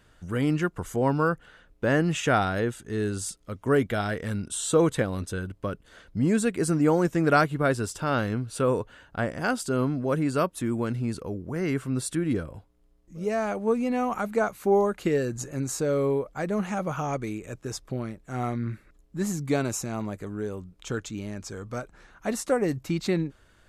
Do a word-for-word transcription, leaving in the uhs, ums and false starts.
Ranger performer Ben Shive is a great guy and so talented, but music isn't the only thing that occupies his time, so I asked him what he's up to when he's away from the studio. Yeah, well, you know, I've got four kids, and so I don't have a hobby at this point. Um, this is going to sound like a real churchy answer, but I just started teaching